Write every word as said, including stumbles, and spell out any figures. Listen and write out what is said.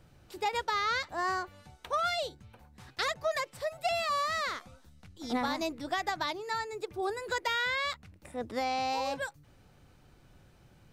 기다려봐. 어. 호이! 아구, 나 천재야! 이번엔 어? 누가 더 많이 나왔는지 보는 거다. 그래. 어,